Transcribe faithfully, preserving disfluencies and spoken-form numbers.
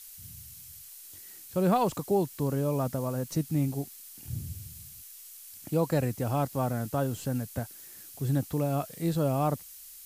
se oli hauska kulttuuri jollain tavalla, että sitten niinku Jokerit ja Hardware tajus sen, että kun sinne tulee isoja art,